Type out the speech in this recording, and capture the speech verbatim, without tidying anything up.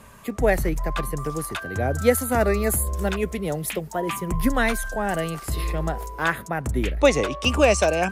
Tipo essa aí que tá aparecendo pra você, tá ligado? E essas aranhas, na minha opinião, estão parecendo demais com a aranha que se chama armadeira. Pois é, e quem conhece a aranha